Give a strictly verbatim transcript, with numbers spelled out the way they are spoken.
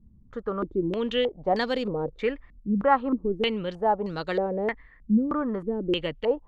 தொன்னூற்றி மூன்று ஜனவரி மார்ச்சில் இப்ராஹிம் ஹுசைன் மிர்சாவின் மகளான நூருன் நிசா பேகத்தை